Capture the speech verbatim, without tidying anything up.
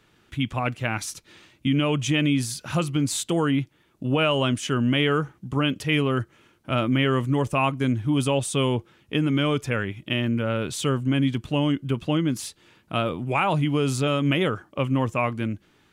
P podcast. You know Jenny's husband's story well, I'm sure. Mayor Brent Taylor, uh, mayor of North Ogden, who was also in the military and uh, served many deploy- deployments uh, while he was uh, mayor of North Ogden.